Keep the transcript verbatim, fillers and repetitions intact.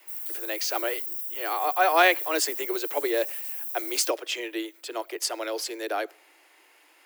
for the next summer. It, you know, I, I honestly think it was a, probably a, a missed opportunity to not get someone else in there, Dave.